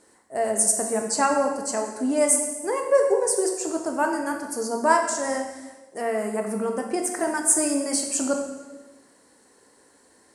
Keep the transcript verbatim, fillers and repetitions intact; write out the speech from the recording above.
Zostawiłam ciało, to ciało tu jest. No jakby umysł jest przygotowany na to, co zobaczy, jak wygląda piec kremacyjny, się przygotowuje.